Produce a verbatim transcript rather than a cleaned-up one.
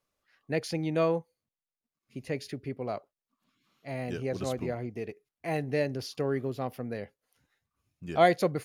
Next thing you know, he takes two people out, and yeah, he has no idea how he did it. And then the story goes on from there. Yeah. All right, so before